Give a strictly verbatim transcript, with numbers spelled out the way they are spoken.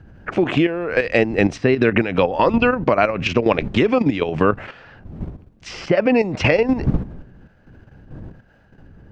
here and, and say they're going to go under, but I don't just don't want to give them the over. seven and ten